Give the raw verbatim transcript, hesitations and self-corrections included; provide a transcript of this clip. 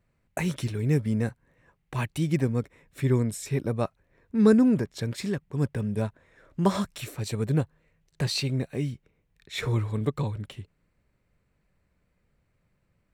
ꯑꯩꯒꯤ ꯂꯣꯏꯅꯕꯤꯅ ꯄꯥꯔꯇꯤꯒꯤꯗꯃꯛ ꯐꯤꯔꯣꯟ ꯁꯦꯠꯂꯕ ꯃꯅꯨꯡꯗ ꯆꯪꯁꯤꯜꯂꯛꯄ ꯃꯇꯝꯗ ꯃꯍꯥꯛꯀꯤ ꯐꯖꯕꯗꯨꯅ ꯇꯁꯦꯡꯅ ꯑꯩ ꯁꯣꯔ ꯍꯣꯟꯕ ꯀꯥꯎꯍꯟꯈꯤ ꯫